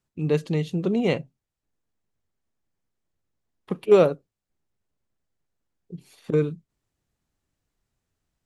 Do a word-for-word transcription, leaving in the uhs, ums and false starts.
Destination तो नहीं है? पक्की बात? फिर